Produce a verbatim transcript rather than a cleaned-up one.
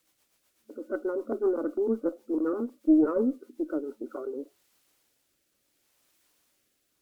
Aquesta planta és un arbust espinós, dioic i caducifoli.